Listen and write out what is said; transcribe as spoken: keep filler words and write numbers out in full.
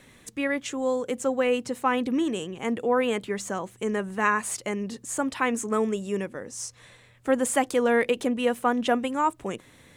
Spiritual, it's a way to find meaning and orient yourself in a vast and sometimes lonely universe. For the secular, it can be a fun jumping-off point.